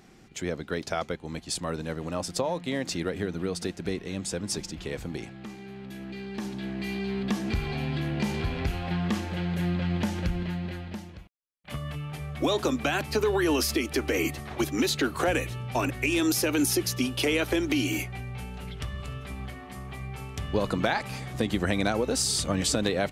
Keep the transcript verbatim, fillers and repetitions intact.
which we have a great topic, will make you smarter than everyone else. It's all guaranteed right here in the Real Estate Debate, A M seven sixty K F M B. Welcome back to the Real Estate Debate with Mister Credit on A M seven sixty K F M B. Welcome back. Thank you for hanging out with us on your Sunday afternoon.